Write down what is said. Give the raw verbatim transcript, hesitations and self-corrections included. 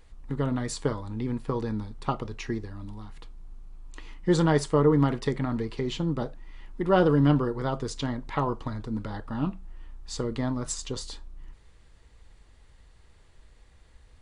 we've got a nice fill, and it even filled in the top of the tree there on the left. Here's a nice photo we might have taken on vacation, but we'd rather remember it without this giant power plant in the background. So again, let's just